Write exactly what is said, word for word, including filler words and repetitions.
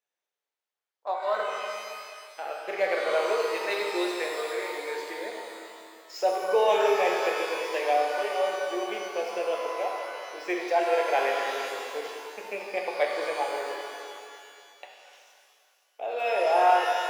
और हाँ, फिर क्या करते थे हम लोग जितने भी दोस्त थे हम लोग के यूनिवर्सिटी में, सबको हम लोग ऐड करते थे इंस्टाग्राम पे और जो भी फँसता था सबका उससे रिचार्ज वगैरह करा लेते थे उसको पैसे से मांग रहे थे। अरे यार